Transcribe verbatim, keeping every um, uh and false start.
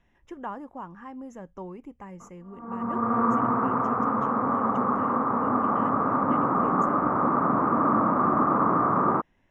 Trước đó thì khoảng hai mươi giờ tối thì tài xế Nguyễn Bá Đức sinh năm một nghìn chín trăm chín mươi trú tại Hưng Nguyên, Nghệ An đã điều khiển xe